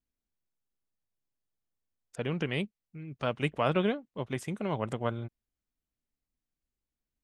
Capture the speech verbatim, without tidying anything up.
Salió un remake mm, para Play cuatro, creo, o Play cinco, no me acuerdo cuál.